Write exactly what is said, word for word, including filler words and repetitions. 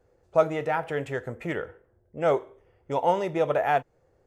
Plug the adapter into your computer. Note, you'll only be able to add